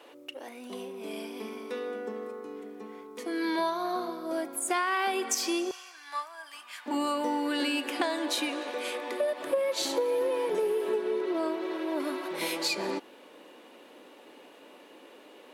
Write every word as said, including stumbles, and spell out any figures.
转眼吞没我在寂寞里，我无力抗拒的别时里，我想